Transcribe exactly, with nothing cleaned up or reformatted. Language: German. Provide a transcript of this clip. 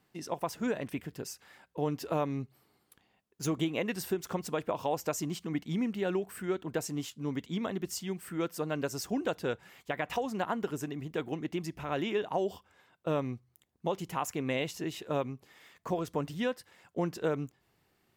ist auch was höher entwickeltes. Und ähm, so gegen Ende des Films kommt zum Beispiel auch raus, dass sie nicht nur mit ihm im Dialog führt und dass sie nicht nur mit ihm eine Beziehung führt, sondern dass es hunderte, ja gar tausende andere sind im Hintergrund, mit denen sie parallel auch ähm, multitasking-mäßig ähm, korrespondiert. Und ähm,